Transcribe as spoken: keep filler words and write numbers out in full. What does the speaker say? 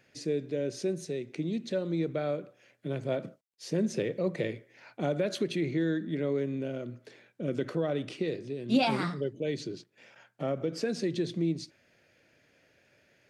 He said, uh, Sensei, can you tell me about, and I thought, Sensei, okay. Uh, that's what you hear, you know, in um, uh, The Karate Kid and yeah. other places. Uh, but Sensei just means